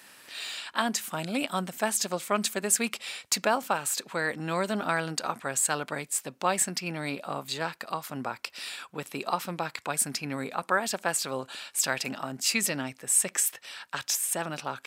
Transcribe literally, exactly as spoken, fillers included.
And finally, on the festival front for this week, to Belfast, where Northern Ireland Opera celebrates the bicentenary of Jacques Offenbach with the Offenbach Bicentenary Operetta Festival starting on Tuesday night the sixth at seven o'clock